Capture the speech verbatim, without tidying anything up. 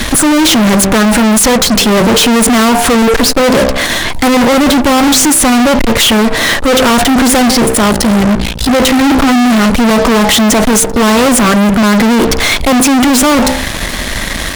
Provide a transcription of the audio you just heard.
Consolation had sprung from the certainty of it she was now fully persuaded, and in order to banish the sombre picture which often presented itself to him, he returned upon the happy recollections of his liaison with Marguerite, and seemed resolved